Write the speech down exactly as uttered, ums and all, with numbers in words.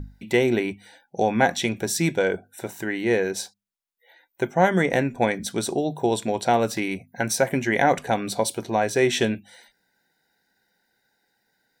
daily or matching placebo for three years. The primary endpoint was all-cause mortality and secondary outcomes hospitalization.